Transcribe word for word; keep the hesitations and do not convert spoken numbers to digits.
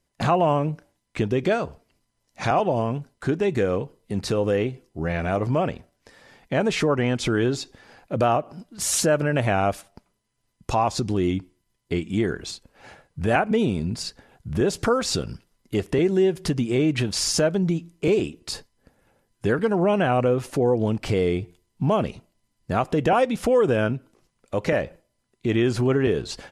how long can they go? How long could they go until they ran out of money? And the short answer is about seven and a half, possibly eight years. That means this person, if they live to the age of seventy-eight, they're going to run out of four oh one k money. Now, if they die before then, okay, it is what it is.